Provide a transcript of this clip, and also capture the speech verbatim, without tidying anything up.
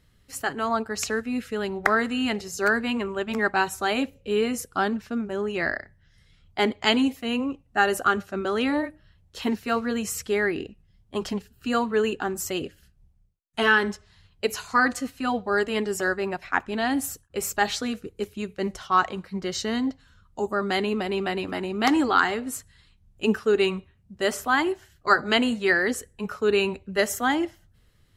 that no longer serve you, feeling worthy and deserving and living your best life is unfamiliar. And anything that is unfamiliar can feel really scary and can feel really unsafe. And it's hard to feel worthy and deserving of happiness, especially if, if you've been taught and conditioned over many, many, many, many, many lives, including this life, or many years, including this life,